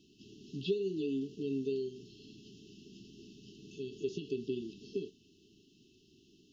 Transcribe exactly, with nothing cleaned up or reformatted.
generally when there is something being cooked,